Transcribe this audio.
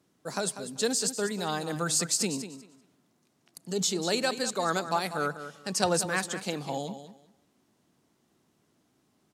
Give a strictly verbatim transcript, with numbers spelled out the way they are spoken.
her husband. Genesis thirty-nine and verse sixteen. Then she laid up his garment by her until his master came home.